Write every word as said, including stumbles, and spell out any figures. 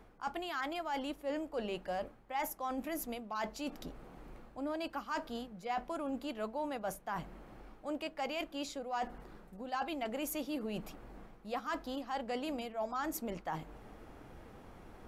अपनी आने वाली फिल्म को लेकर प्रेस कॉन्फ्रेंस में बातचीत की। उन्होंने कहा कि जयपुर उनकी रगों में बसता है। उनके करियर की शुरुआत गुलाबी नगरी से ही हुई थी। यहाँ की हर गली में रोमांस मिलता है।